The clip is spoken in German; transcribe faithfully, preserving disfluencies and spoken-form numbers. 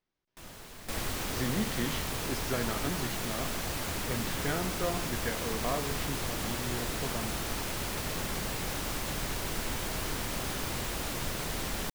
Semitisch ist seiner Ansicht nach entfernter mit der eurasischen Familie verwandt.